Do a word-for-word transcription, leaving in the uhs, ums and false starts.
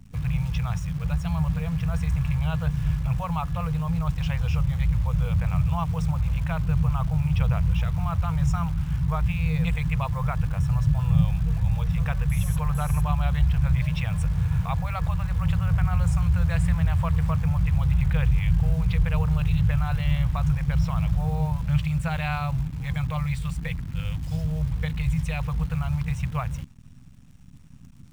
mărărie mincinoase. Vă dați seama, mărturia mincinoasă este incriminată în forma actuală din o mie nouă sute șaizeci și opt din vechiul cod penal. Nu a fost modificată până acum niciodată. Și acum Tamnesam va fi efectiv abrogată, ca să nu spun modificată pe aici pe acolo, dar nu va mai avea niciun fel de eficiență. Apoi la codul de procedură penală sunt de asemenea foarte, foarte multe modificări, cu începerea urmăririi penale față de persoană, cu înștiințarea eventualului suspect, cu percheziția făcută în anumite situații.